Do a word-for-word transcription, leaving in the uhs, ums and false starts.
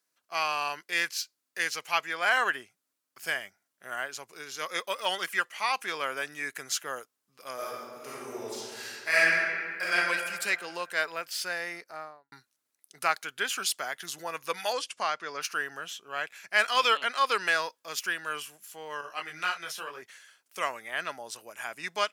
Um, it's it's a popularity thing. All right. So, so only if you're popular, then you can skirt uh, the rules. And and then if you take a look at, let's say, um, Doctor Disrespect, who's one of the most popular streamers, right? And other mm-hmm. and other male uh, streamers for, I mean, not necessarily throwing animals or what have you, but